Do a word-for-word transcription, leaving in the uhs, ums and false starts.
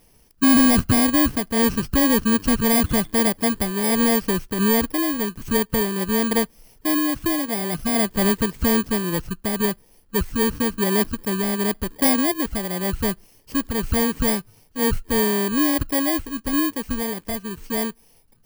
Muy buenas tardes a todos ustedes, muchas gracias por acompañarnos este miércoles veintisiete de noviembre en la Universidad de Guadalajara a través del Centro Universitario de Ciencias Biológicas y Agropecuarias. Les agradece su presencia este miércoles y también que siga la transmisión